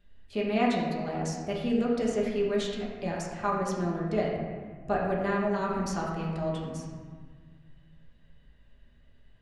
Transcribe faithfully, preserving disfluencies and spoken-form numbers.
He imagined, alas, that he looked as if he wished to ask how Miss Milner did, but would not allow himself the indulgence.